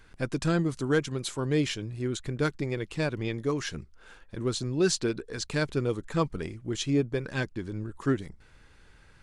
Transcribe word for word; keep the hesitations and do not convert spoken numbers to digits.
At the time of the regiment's formation, he was conducting an academy in Goshen and was enlisted as captain of a company which he had been active in recruiting.